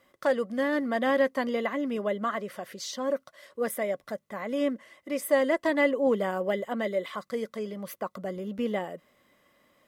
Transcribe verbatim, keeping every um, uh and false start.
لبنان منارة للعلم والمعرفة في الشرق، وسيبقى التعليم رسالتنا الأولى والأمل الحقيقي لمستقبل البلاد.